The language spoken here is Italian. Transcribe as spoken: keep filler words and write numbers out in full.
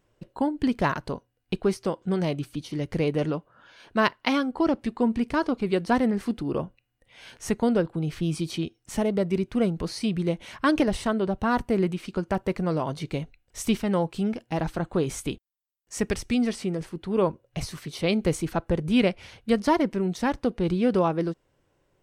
È complicato, e questo non è difficile crederlo, ma è ancora più complicato che viaggiare nel futuro. Secondo alcuni fisici sarebbe addirittura impossibile, anche lasciando da parte le difficoltà tecnologiche. Stephen Hawking era fra questi. Se per spingersi nel futuro è sufficiente, si fa per dire, viaggiare per un certo periodo a velocità